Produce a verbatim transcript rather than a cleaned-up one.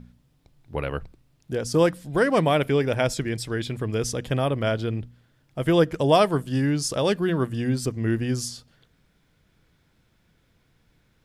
whatever. Yeah, so like right in my mind, I feel like that has to be inspiration from this. I cannot imagine. I feel like a lot of reviews. I like reading reviews of movies.